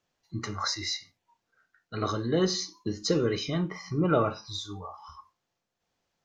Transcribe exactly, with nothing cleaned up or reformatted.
n tbexsisin. Lɣella-s d taberkant tmel ɣer tzewwaɣt.